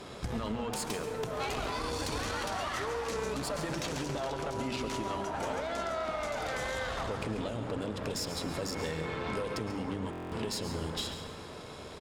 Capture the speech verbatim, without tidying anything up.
Não, no outro esquerdo. Eu não sabia que eu tinha vindo dar aula pra bicho aqui, não. Aquilo lá é uma panela de pressão, você não faz ideia. Agora tem um menino impressionante.